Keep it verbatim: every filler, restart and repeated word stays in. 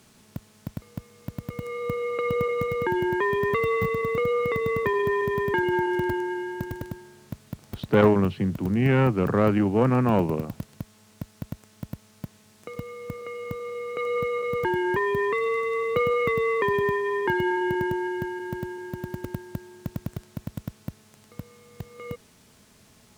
Esteu en la sintonia de Ràdio Bonanova.